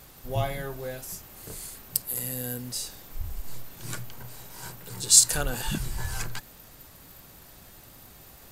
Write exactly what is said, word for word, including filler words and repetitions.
wire with, and just kind of